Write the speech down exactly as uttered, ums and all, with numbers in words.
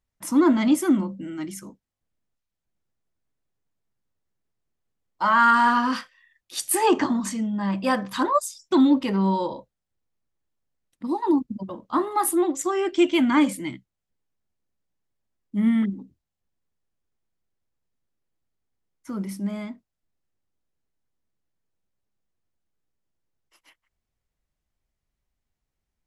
そんなん何すんのってなりそう。あー、きついかもしんない。いや、楽しいと思うけど、どうなんだろう。あんまその、そういう経験ないですね。うん。そうですね。